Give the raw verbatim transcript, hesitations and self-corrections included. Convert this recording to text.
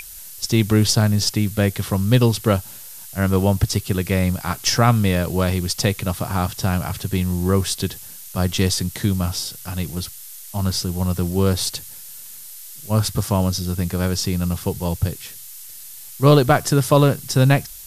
Steve Bruce signing Steve Baker from Middlesbrough. I remember one particular game at Tranmere where he was taken off at half-time after being roasted by Jason Koumas, and it was honestly one of the worst worst performances I think I've ever seen on a football pitch. Roll it back to the follow to the next